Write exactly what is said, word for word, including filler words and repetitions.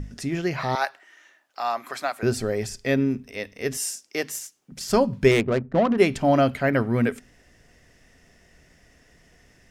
It's usually hot. Um, of course, not for this race. And it, it's it's so big. Like, going to Daytona kind of ruined it.